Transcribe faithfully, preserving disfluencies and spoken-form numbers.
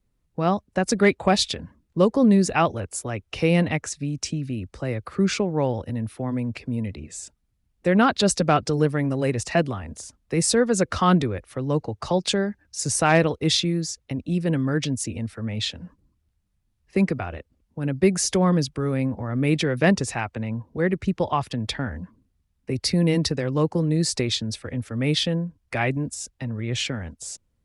Well, that's a great question. Local news outlets like K N X V T V play a crucial role in informing communities. They're not just about delivering the latest headlines. They serve as a conduit for local culture, societal issues, and even emergency information. Think about it. When a big storm is brewing or a major event is happening, where do people often turn? They tune in to their local news stations for information, guidance, and reassurance.